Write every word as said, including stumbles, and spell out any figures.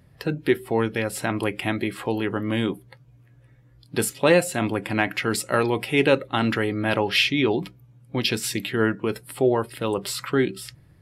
before the assembly can be fully removed. Display assembly connectors are located under a metal shield, which is secured with four Phillips screws.